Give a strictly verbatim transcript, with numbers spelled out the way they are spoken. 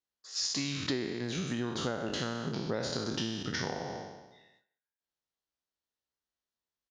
Steve Dayton is revealed to have returned with the rest of the Doom Patrol.